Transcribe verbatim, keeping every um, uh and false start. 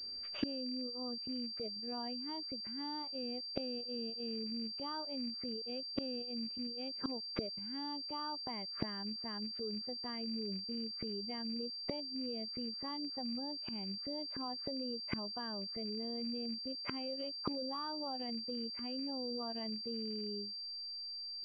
เค ยู โอ ที เจ็ดร้อยห้าสิบห้า เอฟ เอ เอ เอ วี เก้า เอ็น ซี เอ็กซ์ เอ เอ็น ที เอช หก เจ็ด ห้า เก้า แปด สาม สาม ศูนย์ สไตล์หมื่นปีสีดำ Listed Year Season Summer แขนเสื้อช็อตสลีฟเถาเป่าเซนเลอร์เนมฟิตไทยเรกูล่าวอรันตีไทโนวอรันตี